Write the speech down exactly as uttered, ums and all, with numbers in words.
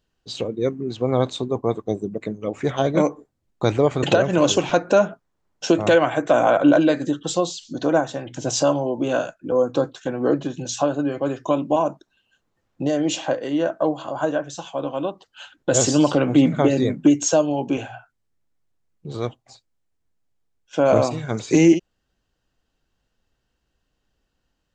الإسرائيليات بالنسبة لنا لا تصدق ولا تكذب، لكن لو في حاجة هو- مكذبة في انت القرآن عارف ان فهو. الرسول حتى شو اه. اتكلم عن حتى قال قال لك دي قصص بتقولها عشان تتسامروا بيها، اللي هو انتوا كانوا بيقعدوا ان اصحاب اليهود يقعدوا يحكوا لبعض ان هي مش حقيقيه او حاجه عارف صح ولا غلط، بس ان هم يس، كانوا بي خمسين بي خمسين. بيتسامروا بيها. بالظبط. ف خمسين خمسين. ايه